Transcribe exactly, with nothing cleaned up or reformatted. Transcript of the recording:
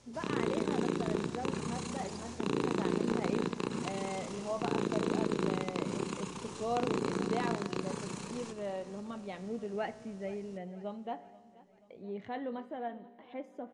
بقى عليها مثلا نزود مادة، المادة دي هتعملها ايه آه اللي هو بقى الطريقة الابتكار والإبداع والتفكير اللي هما بيعملوه دلوقتي زي النظام ده، يخلوا مثلا حصة